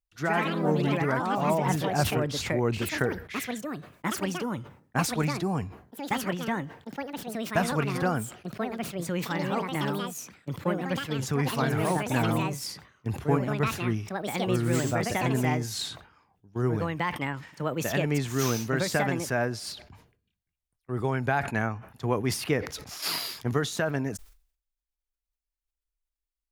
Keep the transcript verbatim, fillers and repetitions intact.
Dragon will redirect all his efforts toward the church. That's what he's doing. That's what he's doing. That's what he's doing. That's what he's done. That's what he's done. In point number three. So we find hope now. In point number three. So we find hope now. In point number three. The enemy's ruin. Verse seven says. Ruin. We're going back now to what we skipped. The enemy's ruin. Verse seven says. We're going back now to what we skipped. In verse seven, it's